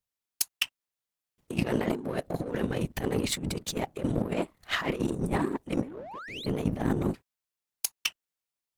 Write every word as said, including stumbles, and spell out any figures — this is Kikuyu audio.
igana rĩmwe ũhũre maita na gĩcunjĩ kĩa ĩmwe harĩ inya nĩ mĩrongo ĩrĩ na ithano.